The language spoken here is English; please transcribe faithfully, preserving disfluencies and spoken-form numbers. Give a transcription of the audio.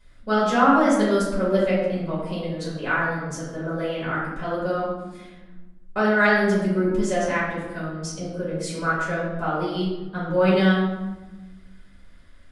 While Java is the most prolific in volcanoes of the islands of the Malayan archipelago, other islands of the group possess active cones, including Sumatra, Bali, Amboina,